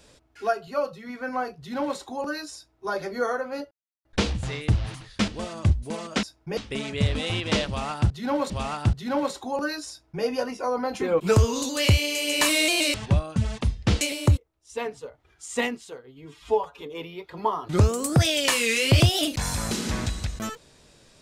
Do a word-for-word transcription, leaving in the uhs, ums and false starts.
Like, yo, do you even, like, do you know what school is? Like, have you heard of it? See, what, what? Baby, baby, what? Do you know what, what? Do you know what school is? Maybe at least elementary? Yo. No way! What? Censor. Censor, you fucking idiot. Come on. No way!